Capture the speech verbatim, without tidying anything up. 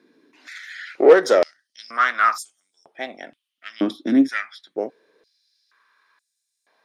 Words are, in my not-so-humble opinion, almost inexhaustible.